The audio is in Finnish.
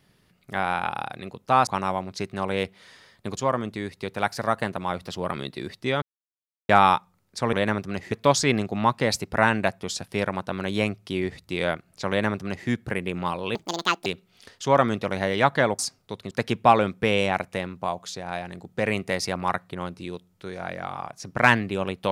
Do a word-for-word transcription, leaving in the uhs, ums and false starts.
ää, niin kuin taas kanava, mutta sitten ne oli niin kuin suoramyyntiyhtiöt ja läksi rakentamaan yhtä suoramyyntiyhtiöä. Ja se oli enemmän tämmöinen tosi niin kuin makeasti brändätty se firma, tämmöinen jenkkiyhtiö. Se oli enemmän tämmöinen hybridimalli. Suoramyynti oli heidän jakeluksi, tutkimus teki paljon P R-tempauksia ja niin kuin perinteisiä markkinointijuttuja ja se brändi oli tosi